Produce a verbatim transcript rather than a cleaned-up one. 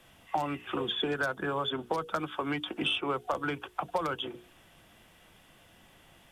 on to say that it was important for me to issue a public apology.